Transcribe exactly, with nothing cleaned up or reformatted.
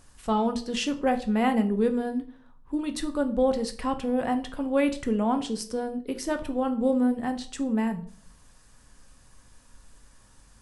found the shipwrecked men and women, whom he took on board his cutter and conveyed to Launceston, except one woman and two men.